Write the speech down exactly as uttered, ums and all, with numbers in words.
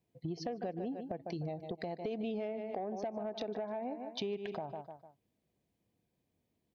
भीषण गर्मी पड़ती है। तो कहते भी हैं कौन सा माह चल रहा है, जेठ का।